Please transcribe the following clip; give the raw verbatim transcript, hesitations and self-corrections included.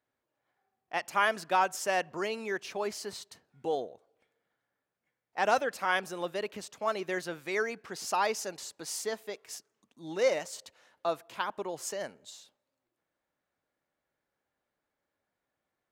At times, God said, bring your choicest bull. At other times, in Leviticus twenty, there's a very precise and specific list of capital sins.